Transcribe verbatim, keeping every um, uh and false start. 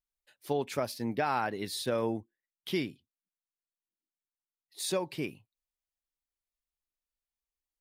full trust in God is so key. So key.